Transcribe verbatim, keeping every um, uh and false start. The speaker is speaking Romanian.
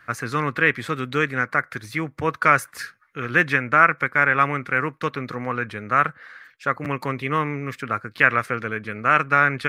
la sezonul trei, episodul doi din Atac Târziu, podcast legendar pe care l-am întrerupt tot într-un mod legendar și acum îl continuăm, nu știu dacă chiar la fel de legendar, dar încercăm